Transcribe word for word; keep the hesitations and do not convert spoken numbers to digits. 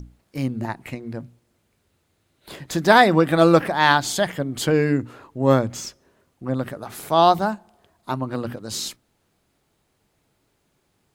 in that kingdom. Today we're going to look at our second two words. We're going to look at the Father and we're going to look at the Spirit.